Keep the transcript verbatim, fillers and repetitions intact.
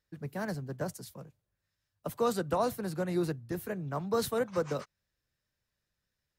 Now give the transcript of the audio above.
mechanism, the dust is for it. Of course, the dolphin is going to use a different numbers for it, but the